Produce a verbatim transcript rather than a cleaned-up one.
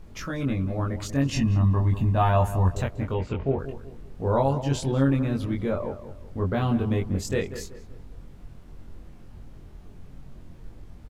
training or an extension number we can dial for technical support. We're all just learning as we go. We're bound to make mistakes.